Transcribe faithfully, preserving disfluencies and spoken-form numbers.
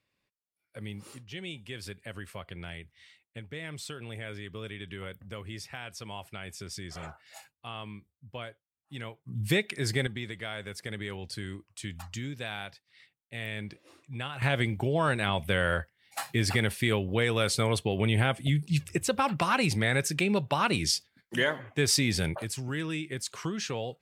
I mean, Jimmy gives it every fucking night, and Bam certainly has the ability to do it, though he's had some off nights this season. Um, but, you know, Vic is going to be the guy that's going to be able to to do that, and not having Goran out there is going to feel way less noticeable when you have you, you. It's about bodies, man. It's a game of bodies. Yeah. This season, it's really it's crucial